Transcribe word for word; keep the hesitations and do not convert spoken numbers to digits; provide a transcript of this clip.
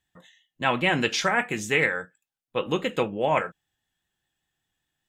Now again, the track is there, but look at the water.